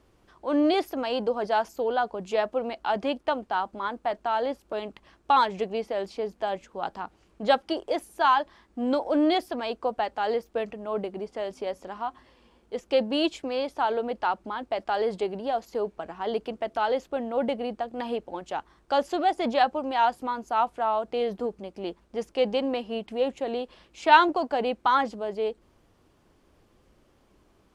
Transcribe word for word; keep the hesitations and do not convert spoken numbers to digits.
उन्नीस मई दो हज़ार सोलह को जयपुर में अधिकतम तापमान पैंतालीस पॉइंट पाँच डिग्री सेल्सियस दर्ज हुआ था, जबकि इस साल उन्नीस मई को पैंतालीस पॉइंट नौ डिग्री सेल्सियस रहा। इसके बीच में सालों में तापमान पैंतालीस डिग्री या उससे ऊपर रहा, लेकिन पैंतालीस पॉइंट नौ डिग्री तक नहीं पहुंचा। कल सुबह से जयपुर में आसमान साफ रहा और तेज धूप निकली, जिसके दिन में हीट वेव चली। शाम को करीब पाँच बजे